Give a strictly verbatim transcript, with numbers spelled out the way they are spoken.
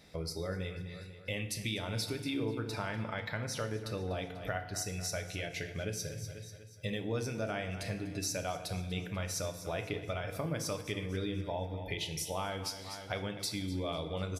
I was learning. And to be honest with you, over time, I kind of started to like practicing psychiatric medicine. And it wasn't that I intended to set out to make myself like it, but I found myself getting really involved with patients' lives. I went to uh, one of the